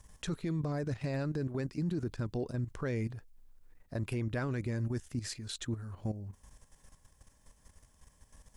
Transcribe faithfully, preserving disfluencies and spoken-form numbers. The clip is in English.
took him by the hand and went into the temple and prayed, and came down again with Theseus to her home.